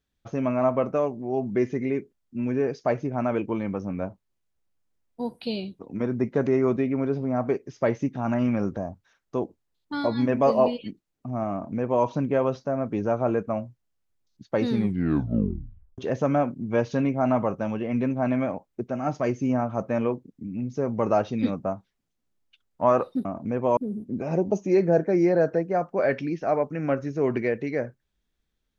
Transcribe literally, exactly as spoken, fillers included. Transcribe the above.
से मंगाना पड़ता है, और वो बेसिकली मुझे स्पाइसी खाना बिल्कुल नहीं पसंद है। ओके। तो मेरी दिक्कत यही होती है कि मुझे सब यहाँ पे स्पाइसी खाना ही मिलता है। तो अब हाँ मेरे पास दिल्ली। ऑप- हाँ, मेरे पास ऑप्शन क्या बचता है, मैं पिज़्ज़ा खा लेता हूँ, स्पाइसी हम्म। नहीं कुछ ऐसा, मैं वेस्टर्न ही खाना पड़ता है मुझे। इंडियन खाने में इतना स्पाइसी यहाँ खाते हैं लोग, मुझसे बर्दाश्त ही नहीं होता। और अ, मेरे पास हम्म। घर, बस ये घर का ये रहता है कि आपको एटलीस्ट आप अपनी मर्जी से उठ गए, ठीक है,